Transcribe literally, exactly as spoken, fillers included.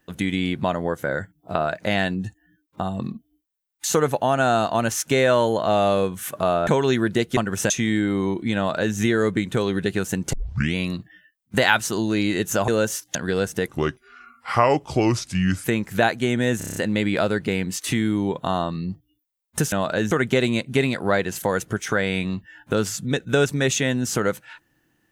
of Duty Modern Warfare, uh, and um, sort of on a on a scale of uh, totally ridiculous one hundred percent to, you know, a zero being totally ridiculous and ten being the absolutely it's a realistic, realistic. Like, how close do you think that game is, and maybe other games, to um to you know, as sort of getting it getting it right as far as portraying those those missions, sort of